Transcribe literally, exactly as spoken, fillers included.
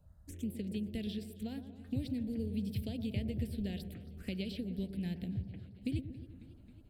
В день торжества можно было увидеть флаги ряда государств, входящих в блок НАТО. Велик...